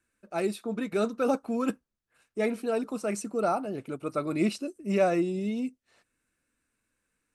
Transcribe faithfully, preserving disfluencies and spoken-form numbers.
Aí eles ficam brigando pela cura. E aí no final ele consegue se curar, né? Já que ele é o protagonista. E aí